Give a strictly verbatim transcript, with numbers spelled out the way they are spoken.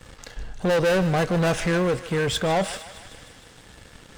Hello there, Michael Neff here with Gears Golf.